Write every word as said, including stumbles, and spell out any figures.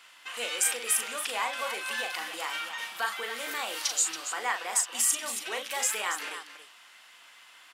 Hearst decidió que algo debía cambiar. Bajo el lema Hechos, no palabras, hicieron huelgas de hambre.